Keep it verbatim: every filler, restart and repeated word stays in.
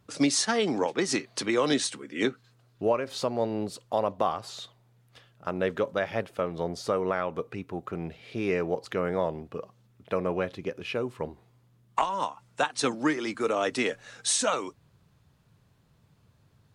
worth me saying, Rob, is it, to be honest with you? What if someone's on a bus and they've got their headphones on so loud that people can hear what's going on but don't know where to get the show from? Ah, that's a really good idea. So,